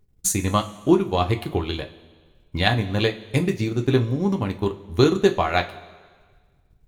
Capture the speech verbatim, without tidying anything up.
Cinema ഒരു വഹയ്ക്ക് കൊള്ളില്ല. ഞാൻ ഇന്നലെ എന്റെ ജീവിതത്തിലെ മൂന്ന് മണിക്കൂർ വെറുതെ പാഴാക്കി.